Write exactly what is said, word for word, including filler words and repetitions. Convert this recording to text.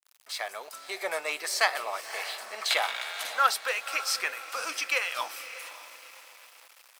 channel, you're going to need a satellite dish, ain't ya? Nice bit of kit, Skinny, but who'd you get it off?